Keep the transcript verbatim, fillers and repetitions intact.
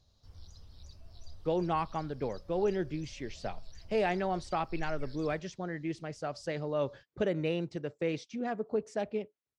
Go knock on the door. Go introduce yourself. Hey, I know I'm stopping out of the blue. I just want to introduce myself, say hello, put a name to the face. Do you have a quick second?